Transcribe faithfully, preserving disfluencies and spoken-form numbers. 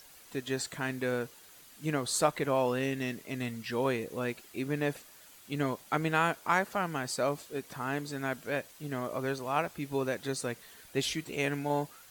to just kind of, you know, suck it all in and, and enjoy it. Like, even if, you know, I mean, I, I find myself at times, and I bet, you know, oh, there's a lot of people that just like, they shoot the animal,